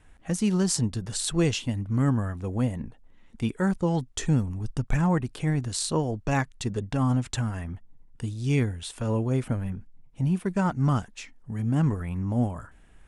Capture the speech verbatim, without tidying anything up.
As he listened to the swish and murmur of the wind, the earth-old tune with the power to carry the soul back to the dawn of time, the years fell away from him, and he forgot much, remembering more.